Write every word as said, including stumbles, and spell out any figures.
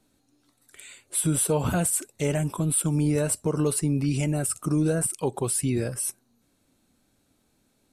Sus hojas eran consumidas por los indígenas crudas o cocidas.